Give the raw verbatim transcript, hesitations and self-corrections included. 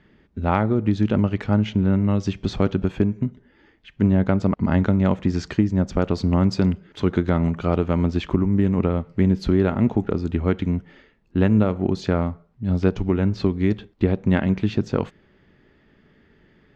Lage die südamerikanischen Länder sich bis heute befinden. Ich bin ja ganz am Eingang ja auf dieses Krisenjahr zweitausendneunzehn zurückgegangen und gerade wenn man sich Kolumbien oder Venezuela anguckt, also die heutigen Länder, wo es ja, ja sehr turbulent so geht, die hätten ja eigentlich jetzt ja auch